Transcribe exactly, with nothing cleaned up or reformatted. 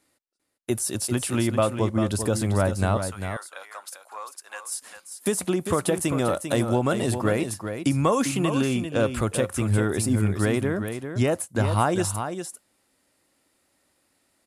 It's it's literally it's, it's about literally what we're discussing, we're discussing right, right now. now. So here comes the quote, and it's physically protecting, protecting a, a woman a is great. Is great. Emotionally, Emotionally uh, protecting uh, her is even greater. greater. Yet the Yet highest, the highest